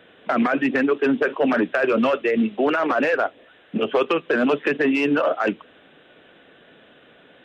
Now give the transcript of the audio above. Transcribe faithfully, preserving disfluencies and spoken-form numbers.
jamás diciendo que es un cerco humanitario, no, de ninguna manera. Nosotros tenemos que seguir al